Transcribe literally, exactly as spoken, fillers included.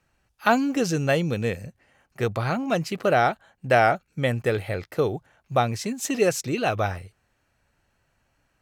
आं गोजोन्नाय मोनो गोबां मानसिफोरा दा मेन्टेल हेल्थखौ बांसिन सिरियासलि लाबाय।